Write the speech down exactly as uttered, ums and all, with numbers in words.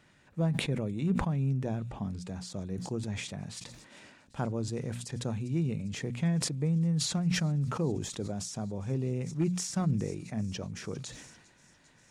و کرایه پایین در پانزده سال گذشته است. پرواز افتتاحیه این شرکت بین سانشاین کوست و سواحل ویت ساندی انجام شد.